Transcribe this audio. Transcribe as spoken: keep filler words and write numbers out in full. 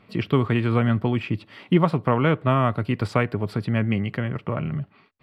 и что вы хотите взамен получить. И вас отправляют на какие-то сайты вот с этими обменниками виртуальными.